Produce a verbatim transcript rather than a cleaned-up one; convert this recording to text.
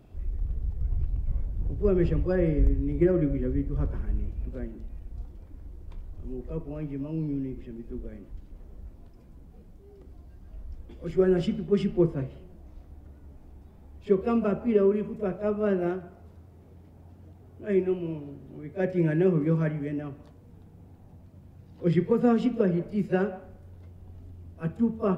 Kwa mshambwai ningira uli kuja vitu hapa hani tukani. Mukapo wanje maunyu ni kushambitu gani. Oshwana shipi poshi potai. Shokamba pila uli kupa kavala. Ai no mu wikati ngana ho yo hari wena. Oshiposa oshitwa hitisa atupa